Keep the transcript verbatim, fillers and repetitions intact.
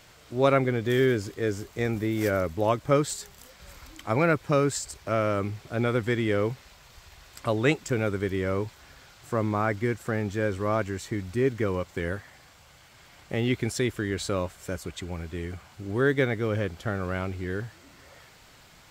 what I'm going to do is, is in the uh, blog post, I'm going to post um, another video, a link to another video from my good friend Jez Rogers, who did go up there. And you can see for yourself if that's what you want to do. We're going to go ahead and turn around here.